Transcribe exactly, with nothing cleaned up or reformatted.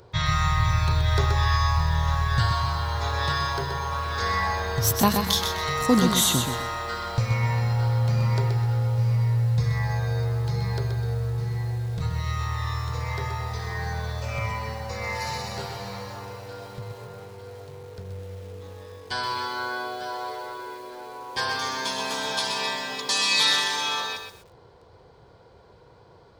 Stark Productions.